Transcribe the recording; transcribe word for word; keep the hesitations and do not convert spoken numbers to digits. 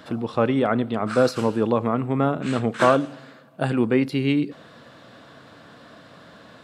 في البخاري عن ابن عباس رضي الله عنهما أنه قال: أهل بيته